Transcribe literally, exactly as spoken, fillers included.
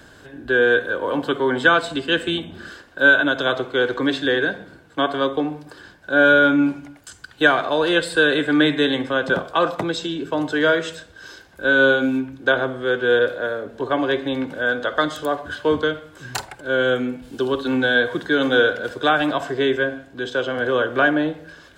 De ambtelijke organisatie, de Griffie uh, en uiteraard ook uh, de commissieleden. Van harte welkom. Um, ja, allereerst uh, even een mededeling vanuit de auditcommissie van zojuist. Um, daar hebben we de uh, programmarekening en het accountsverslag besproken. Um, er wordt een uh, goedkeurende verklaring afgegeven, dus daar zijn we heel erg blij mee.